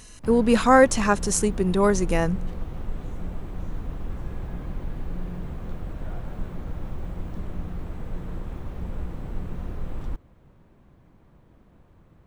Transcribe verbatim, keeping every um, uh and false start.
It will be hard to have to sleep indoors again.